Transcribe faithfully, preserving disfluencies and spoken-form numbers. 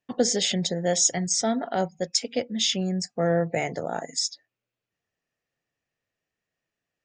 In opposition to this and some of the ticket machines were vandalized.